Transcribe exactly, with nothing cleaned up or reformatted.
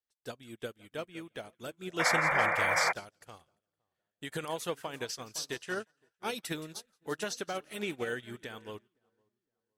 w w w dot let me listen podcast dot com. You can also find us on Stitcher, iTunes, or just about anywhere you download